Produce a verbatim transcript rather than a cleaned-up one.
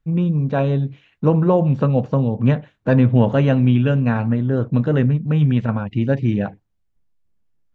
นิ่งใจล่มๆสงบสงบเงี้ยแต่ในหัวก็ยังมีเรื่องงานไม่เลิกมันก็เลยไม่ไม่มีสมาธิสักทีอ่ะ